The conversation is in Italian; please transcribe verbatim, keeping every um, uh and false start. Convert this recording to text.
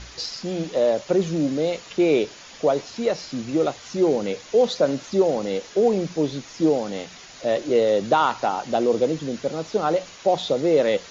si eh, presume che qualsiasi violazione o sanzione o imposizione eh, eh, data dall'organismo internazionale possa avere